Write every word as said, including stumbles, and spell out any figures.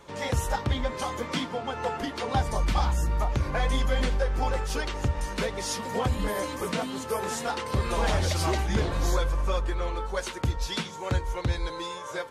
Can't stop me, I'm dropping evil with the people as my posse. And even if they pull their triggers, they can shoot one man, but nothing's gonna stop the clash. Whoever thugging on the quest to get G's, running from enemies.